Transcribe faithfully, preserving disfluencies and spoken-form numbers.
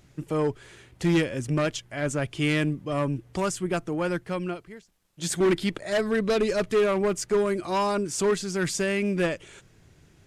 info to you as much as I can. Um, plus, we got the weather coming up here. Just want to keep everybody updated on what's going on. Sources are saying that